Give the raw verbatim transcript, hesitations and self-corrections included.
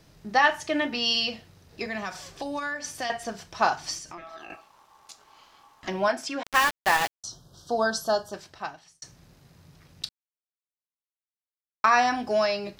that's going to be, you're going to have four sets of puffs on here. And once you have that four sets of puffs, I am going